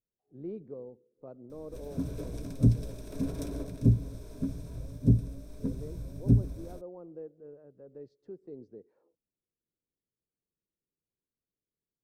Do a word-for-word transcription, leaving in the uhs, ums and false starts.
legal, but not also. And then what was the other one? That, uh, that there's two things there.